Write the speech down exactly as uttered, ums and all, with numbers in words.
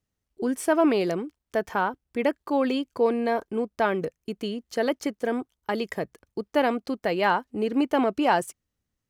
उल्सवमेळम् तथा पिडक्कोळ्ळि कोन्न नूत्ताण्ड् इति चलच्चित्रम् अलिखत्, उत्तरं तु तया निर्मितमपि आसीत्।